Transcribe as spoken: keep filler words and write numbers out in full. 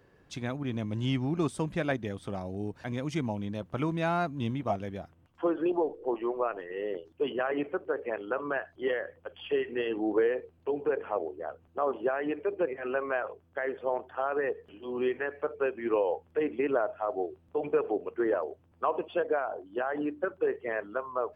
အခြေခံဥပဒေနဲ့မညီဘူးလို့ဆုံးဖြတ်လိုက်တယ်ဆိုတာကိုအငယ်ဥရှိမောင်နေနဲ့ဘလို့များမြင်မိပါလဲဗျဖွဲ့စည်းပုံပုံရုံးကနေယာယီသက်သက်ခံလက်မှတ်ရဲ့အခြေအနေကိုပဲသုံးသပ်ထားဖို့ရတယ်။နောက်ယာယီသက်သက်ခံလက်မှတ်ကိုင်ဆောင်ထားတဲ့လူတွေနဲ့ပတ်သက်ပြီးတော့သိလေးလာထားဖို့သုံးသပ်ဖို့မတွေ့ရဘူး။နောက်တစ်ချက်ကယာယီသက်သက်ခံလက်မှတ်